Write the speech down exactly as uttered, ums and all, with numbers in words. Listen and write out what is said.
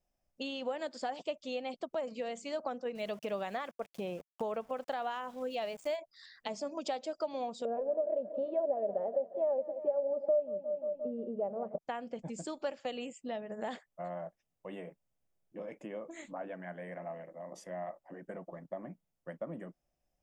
Y bueno, tú sabes que aquí en esto, pues yo decido cuánto dinero quiero ganar, porque cobro por trabajo y a veces a esos muchachos como son algunos riquillos, la verdad es que a veces sí abuso y, y, y gano bastante. Estoy súper feliz, la verdad. Ah, oye, yo es que yo, vaya, me alegra la verdad. O sea, a ver, pero cuéntame, cuéntame yo.